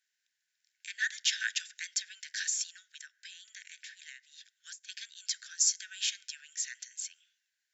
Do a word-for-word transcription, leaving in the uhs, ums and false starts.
Another charge of entering the casino without paying the entry levy was taken into consideration during sentencing.